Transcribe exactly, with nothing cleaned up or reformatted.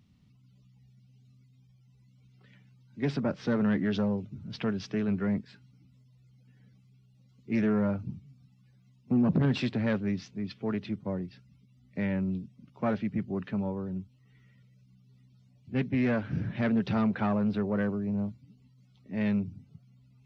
I guess about seven or eight years old, I started stealing drinks. Either, uh, well, my parents used to have these, these forty-two parties, and quite a few people would come over, and they'd be uh, having their Tom Collins or whatever, you know, and